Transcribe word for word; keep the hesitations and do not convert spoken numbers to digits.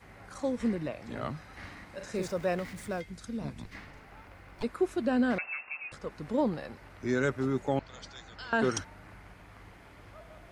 Golvende lijn. Ja. Het geeft al bijna nog een fluitend geluid. Ik oefen daarna op de bron en... Hier heb je uw contrast. Ah.